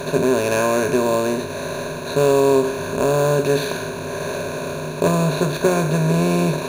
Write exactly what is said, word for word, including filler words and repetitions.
took me like an hour to do all these. So, uh, just, uh, subscribe to me.